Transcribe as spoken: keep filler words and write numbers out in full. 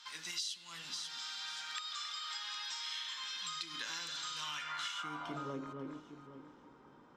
This one's... Dude, I'm not shaking like... like, like